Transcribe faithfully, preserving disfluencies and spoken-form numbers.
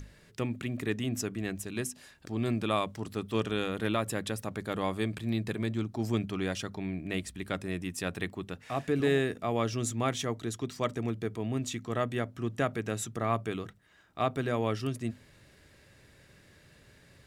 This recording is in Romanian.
Dăm prin credință, bineînțeles, punând la purtător relația aceasta pe care o avem prin intermediul cuvântului, așa cum ne-a explicat în ediția trecută. Apele au ajuns mari și au crescut foarte mult pe pământ și corabia plutea pe deasupra apelor. Apele au ajuns din